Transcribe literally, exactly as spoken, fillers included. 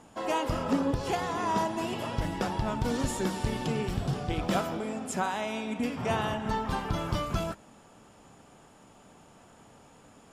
กันอยู่แค่นี้เป็นปัญหารู้สึกดีๆให้กับเมืองไทยด้วยกัน